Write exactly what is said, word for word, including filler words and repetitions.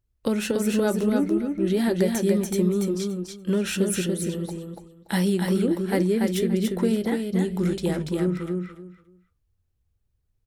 Orushozi rwa bururu ruri hagati y'emiti mingi n'orushozi ruraingwa. Ahaiguru hariyo ebicu birikwera n'iguru rya bururu.